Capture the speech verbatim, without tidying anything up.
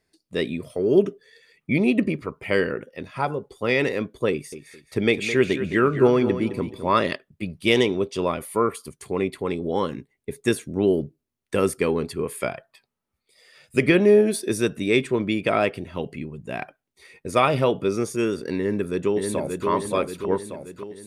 that you hold, you need to be prepared and have a plan in place to make sure that you're going to be compliant beginning with July first of twenty twenty-one if this rule does go into effect. The good news is that the H one B guy can help you with that, as I help businesses and individuals solve complex work